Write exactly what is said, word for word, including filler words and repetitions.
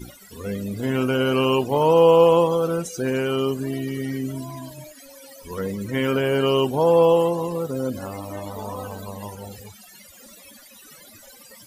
Bring me little water, Sylvie. Bring me little water now.